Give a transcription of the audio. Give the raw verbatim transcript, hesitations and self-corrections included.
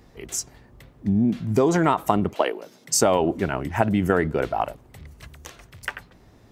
It's, those are not fun to play with. So, you know, you had to be very good about it.